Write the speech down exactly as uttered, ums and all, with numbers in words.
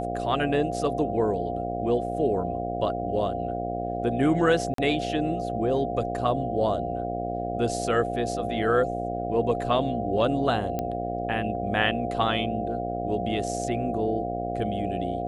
continents of the world will form but one. The numerous nations will become one. The surface of the earth will become one land, and mankind will be a single community.